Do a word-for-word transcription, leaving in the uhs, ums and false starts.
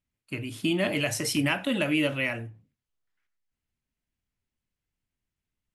que origina el asesinato en la vida real.